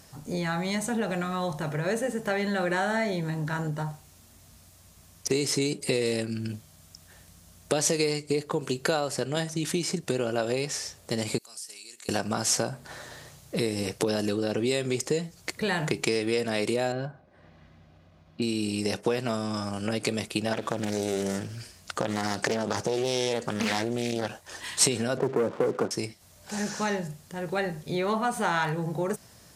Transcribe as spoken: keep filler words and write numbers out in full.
Y a mí eso es lo que no me gusta, pero a veces está bien lograda y me encanta. Sí, sí. Eh, pasa que, que es complicado, o sea, no es difícil, pero a la vez tenés que conseguir que la masa eh, pueda leudar bien, ¿viste? Claro. Que quede bien aireada. Y después no, no hay que mezquinar con el con la crema pastelera, con el almíbar. Sí, no te puedo poco, sí. Tal cual, tal cual. ¿Y vos vas a algún curso?